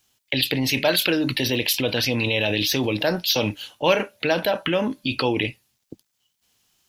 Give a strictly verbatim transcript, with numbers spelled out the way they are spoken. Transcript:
Els principals productes de l'explotació minera del seu voltant són or, plata, plom i coure.